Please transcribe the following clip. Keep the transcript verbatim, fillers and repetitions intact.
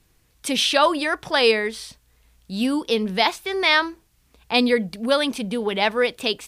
to show your players you invest in them and you're willing to do whatever it takes